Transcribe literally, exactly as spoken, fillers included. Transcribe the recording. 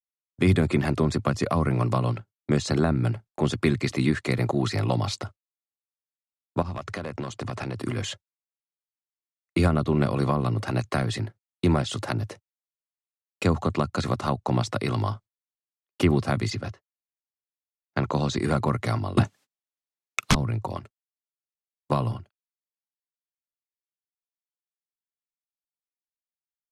Vihdoinkin hän tunsi paitsi auringonvalon, myös sen lämmön, kun se pilkisti jyhkeiden kuusien lomasta. Vahvat kädet nostivat hänet ylös. Ihana tunne oli vallannut hänet täysin, imaissut hänet. Keuhkot lakkasivat haukkomasta ilmaa. Kivut hävisivät. Hän kohosi yhä korkeammalle. Aurinkoon. Valoon.